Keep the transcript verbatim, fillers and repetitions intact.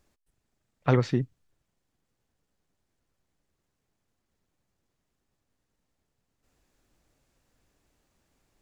algo así.